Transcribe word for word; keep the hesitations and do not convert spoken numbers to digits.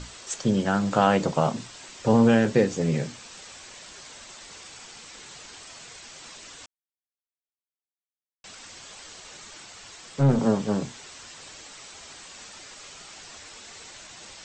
月に何回とか、どのぐらいのペースで見る？うんうんうん。